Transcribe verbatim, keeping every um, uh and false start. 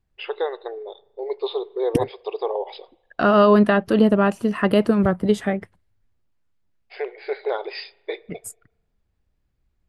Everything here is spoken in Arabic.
مش فاكر، انا كان امي اتصلت بيا باين في اضطريت اروح صح. اه، وانت قعدت تقولي هتبعتلي الحاجات وما بعتليش حاجه. معلش.